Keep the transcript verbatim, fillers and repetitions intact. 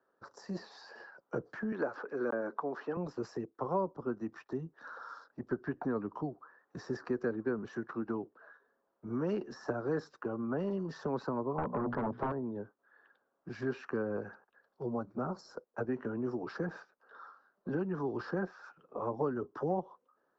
n'a plus la, la confiance de ses propres députés, il ne peut plus tenir le coup. Et c'est ce qui est arrivé à M. Trudeau. Mais ça reste que même si on s'en va en campagne jusqu'au mois de mars avec un nouveau chef, le nouveau chef aura le poids